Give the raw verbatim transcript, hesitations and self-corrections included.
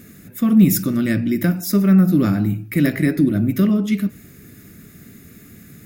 Forniscono le abilità sovrannaturali che la creatura mitologica